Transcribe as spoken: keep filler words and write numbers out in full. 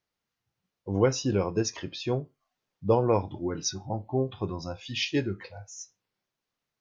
Voici leurs descriptions, dans l'ordre où elles se rencontrent dans un fichier de classe.